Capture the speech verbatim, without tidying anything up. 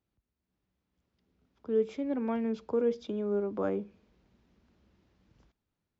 включи нормальную скорость и не вырубай